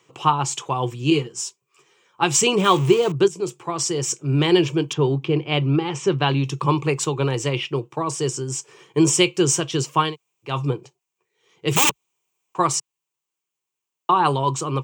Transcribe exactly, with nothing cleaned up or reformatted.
the past twelve years. I've seen how their business process management tool can add massive value to complex organizational processes in sectors such as finance and government. If you process dialogues on the